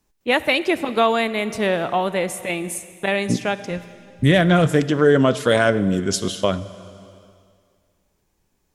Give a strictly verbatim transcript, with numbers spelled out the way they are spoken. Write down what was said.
Yeah, thank you for going into all these things. Very instructive. Yeah, no, thank you very much for having me. This was fun.